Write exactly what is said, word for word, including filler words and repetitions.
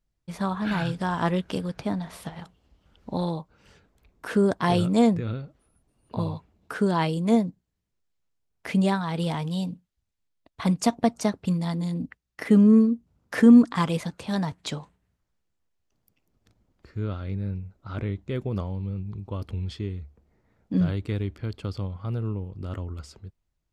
그래서 한 아이가 알을 깨고 태어났어요. 어, 그 내가, 아이는, 내가, 어, 어, 그 아이는 그냥 알이 아닌 반짝반짝 빛나는 금, 금 알에서 태어났죠. 그 아이는 알을 깨고 나오면과 동시에 음, 날개를 펼쳐서 하늘로 날아올랐습니다.